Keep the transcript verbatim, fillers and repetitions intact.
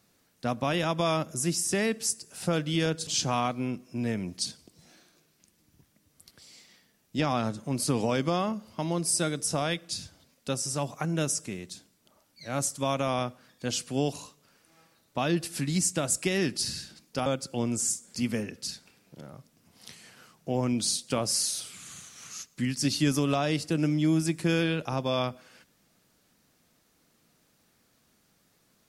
dabei aber sich selbst verliert, Schaden nimmt. Ja, unsere Räuber haben uns ja gezeigt, dass es auch anders geht. Erst war da der Spruch, bald fließt das Geld, da hört uns die Welt. Ja. Und das spielt sich hier so leicht in einem Musical, aber